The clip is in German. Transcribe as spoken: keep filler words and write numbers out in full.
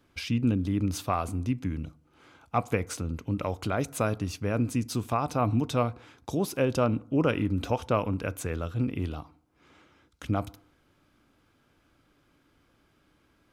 verschiedenen Lebensphasen die Bühne. Abwechselnd und auch gleichzeitig werden sie zu Vater, Mutter, Großeltern oder eben Tochter und Erzählerin Ela. Knapp